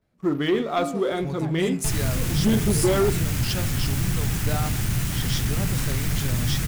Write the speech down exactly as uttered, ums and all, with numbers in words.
prevail as we enter May due to various... ממושך שהוא מין עובדה ששגרת החיים של אנשים